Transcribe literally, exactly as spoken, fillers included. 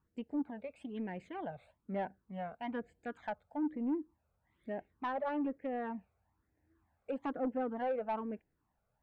die contradictie in mijzelf. Ja, ja. En dat, dat gaat continu. Ja. Maar uiteindelijk uh, is dat ook wel de reden waarom ik